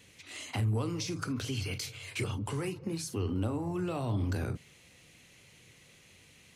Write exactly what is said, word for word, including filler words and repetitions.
And once you complete it, your greatness will no longer